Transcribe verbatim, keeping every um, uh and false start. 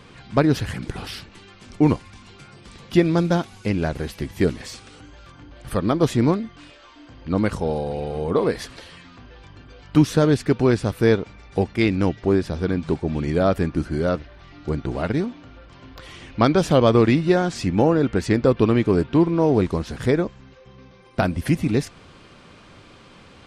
Varios ejemplos. uno. ¿Quién manda en las restricciones? Fernando Simón, no me jorobes. ¿Tú sabes qué puedes hacer o qué no puedes hacer en tu comunidad, en tu ciudad o en tu barrio? ¿Manda Salvador Illa, Simón, el presidente autonómico de turno o el consejero? ¿Tan difícil es